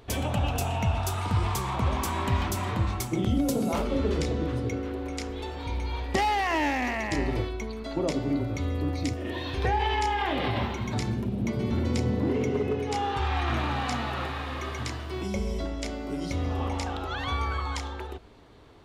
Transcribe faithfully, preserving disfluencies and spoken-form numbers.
이면서 나한테 좀 적혀주세요. 땡! 뭐라고 그리고 그렇지. 땡!